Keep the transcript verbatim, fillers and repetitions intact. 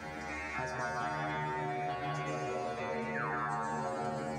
has my life.